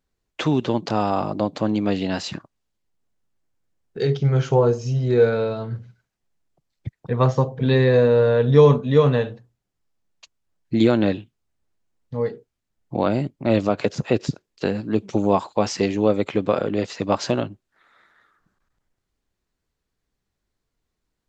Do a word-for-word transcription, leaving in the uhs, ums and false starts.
tout dans ta, dans ton imagination. Et qui me choisit, euh, il va s'appeler euh, Lion- Lionel. Lionel, Oui. ouais, elle va être, être le pouvoir, quoi, c'est jouer avec le, Ba- le F C Barcelone.